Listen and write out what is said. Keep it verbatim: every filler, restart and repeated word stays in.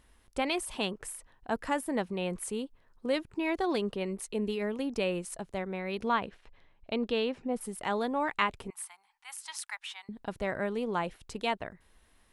Dennis Hanks, a cousin of Nancy, lived near the Lincolns in the early days of their married life and gave Missus Eleanor Atkinson this description of their early life together.